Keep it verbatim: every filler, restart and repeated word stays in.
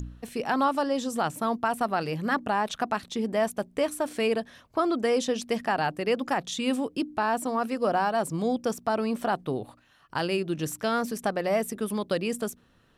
A nova legislação passa a valer na prática a partir desta terça-feira, quando deixa de ter caráter educativo e passam a vigorar as multas para o infrator. A lei do descanso estabelece que os motoristas